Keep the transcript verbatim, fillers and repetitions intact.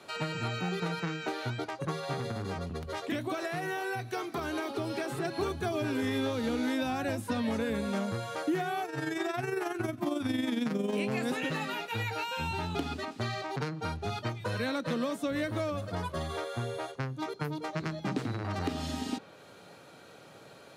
Que cuál era la campana con que se toca olvido y olvidar esa morena y olvidarla no he podido. ¿Y que suene la banda, viejo? Ariela Toloso, viejo.